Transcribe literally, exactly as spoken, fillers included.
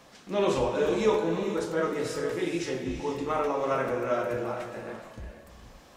Non lo so, io comunque spero di essere felice e di continuare a lavorare per, per l'arte.